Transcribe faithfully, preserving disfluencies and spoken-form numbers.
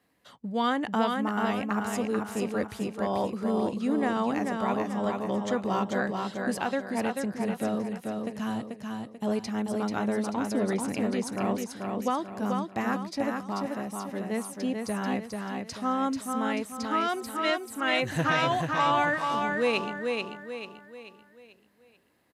One of One my, my absolute, absolute favorite people, people who you know, you know as a Bravoholic Vulture blogger, blogger, whose other credits include Vogue, Vogue, The Cut, The Cut, L A Times, L A among Times, others, among also a recent Andy's Girls. Girls. Welcome, Welcome back to back the Clawfest for this deep dive. dive Tom Smythe, Tom Smith Smythe, how are we? Wait, wait, wait, wait.